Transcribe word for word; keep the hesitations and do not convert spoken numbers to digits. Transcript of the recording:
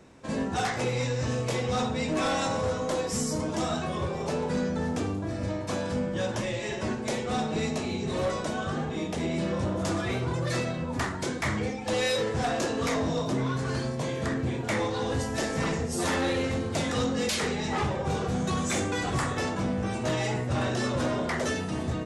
Dahil kinapikaw es humano, dahil kinapikito ang bibig ay hindi talo. Yo te quiero,